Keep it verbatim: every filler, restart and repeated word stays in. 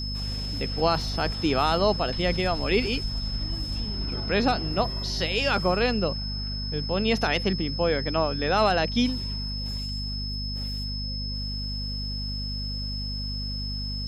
de Quas activado. Parecía que iba a morir y... sorpresa, no, se iba corriendo el Pony, esta vez el Pimpollo, que no le daba la kill.